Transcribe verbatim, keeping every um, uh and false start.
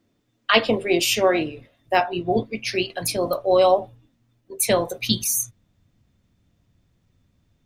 I can reassure you that we won't retreat until the oil, until the peace.